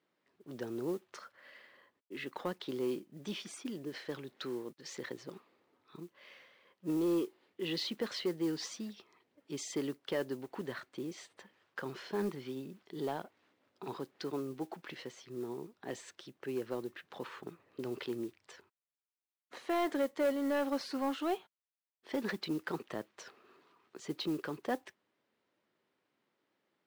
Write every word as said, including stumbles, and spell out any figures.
ou d'un autre, je crois qu'il est difficile de faire le tour de ces raisons. Mais je suis persuadée aussi, et c'est le cas de beaucoup d'artistes, qu'en fin de vie, là, on retourne beaucoup plus facilement à ce qu'il peut y avoir de plus profond, donc les mythes. Phèdre est-elle une œuvre souvent jouée ? Phèdre est une cantate. C'est une cantate